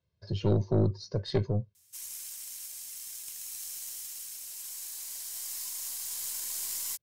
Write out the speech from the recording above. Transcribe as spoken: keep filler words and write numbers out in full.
تشوفوا وتستكشفوا.